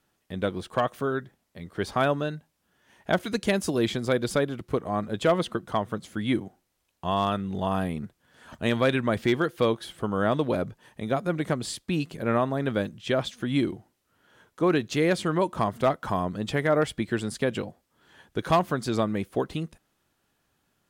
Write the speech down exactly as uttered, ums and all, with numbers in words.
and Douglas Crockford, and Chris Heilman. After the cancellations, I decided to put on a JavaScript conference for you, online. I invited my favorite folks from around the web and got them to come speak at an online event just for you. Go to j s remote conf dot com and check out our speakers and schedule. The conference is on May fourteenth